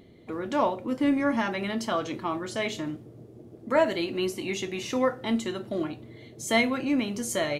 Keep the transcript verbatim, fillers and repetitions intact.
or adult with whom you're having an intelligent conversation. Brevity means that you should be short and to the point. Say what you mean to say,